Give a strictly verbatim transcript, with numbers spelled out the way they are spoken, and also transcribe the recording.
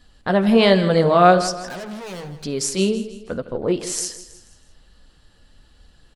Out of hand, Moneylaws. Out of hand. D C for the police.